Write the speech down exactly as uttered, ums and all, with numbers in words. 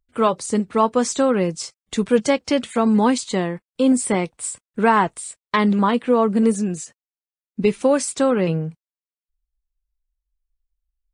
crops in proper storage, to protect it from moisture, insects, rats, and microorganisms. Before storing,